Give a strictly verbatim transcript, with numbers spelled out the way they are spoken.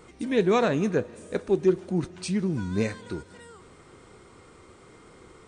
E melhor ainda é poder curtir um neto.